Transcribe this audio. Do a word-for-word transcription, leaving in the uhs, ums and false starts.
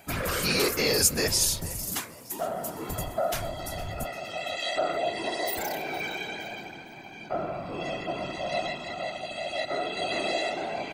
Here is this.